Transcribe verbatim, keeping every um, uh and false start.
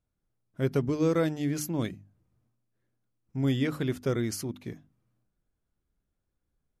Это было ранней весной. Мы ехали вторые сутки.